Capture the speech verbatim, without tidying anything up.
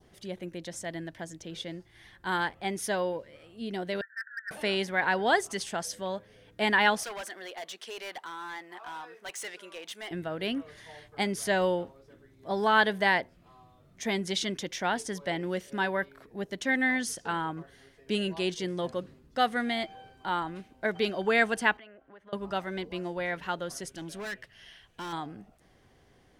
I think they just said in the presentation. Uh, and so, you know, there was a phase where I was distrustful, and I also wasn't really educated on um, like civic engagement and voting. And so a lot of that transition to trust has been with my work with the Turners, um, being engaged in local government, um, or being aware of what's happening with local government, being aware of how those systems work. Um,